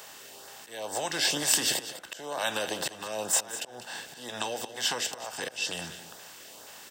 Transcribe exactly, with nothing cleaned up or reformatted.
Er wurde schließlich Redakteur einer regionalen Zeitung, die in norwegischer Sprache erschien.